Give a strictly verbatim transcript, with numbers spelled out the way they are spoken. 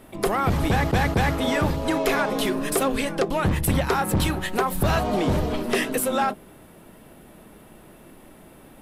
Grind beat. Back, back, back to you. You kinda cute. So hit the blunt till your eyes are cute. Now fuck me. It's a lot.